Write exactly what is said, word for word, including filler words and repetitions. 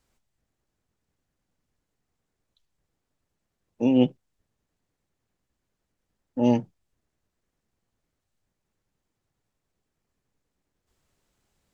مم. مم.